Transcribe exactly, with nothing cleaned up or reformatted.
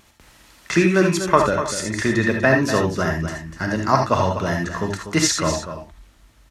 Cleveland's products included a benzol blend and an alcohol blend called Discol.